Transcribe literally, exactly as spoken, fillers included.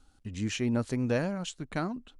"Did you see nothing there?" asked the Count.